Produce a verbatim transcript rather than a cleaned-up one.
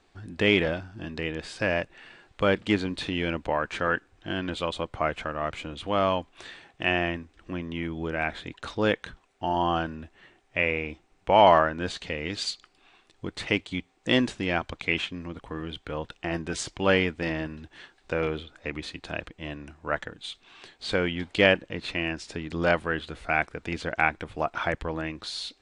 data and data set, but gives them to you in a bar chart, and there's also a pie chart option as well. And when you would actually click on a bar, in this case, would take you into the application where the query was built and display then those A B C type in records. So you get a chance to leverage the fact that these are active hyperlinks